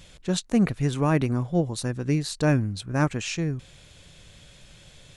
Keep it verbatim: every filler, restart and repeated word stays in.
Just think of his riding a horse over these stones without a shoe.